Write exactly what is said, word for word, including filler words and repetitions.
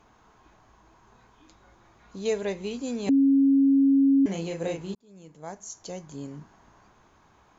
евровидение украина на евровидении двадцать один